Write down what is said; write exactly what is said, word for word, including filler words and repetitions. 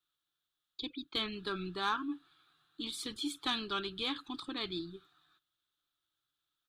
Capitaine d'hommes d'armes, il se distingue dans les guerres contre la Ligue.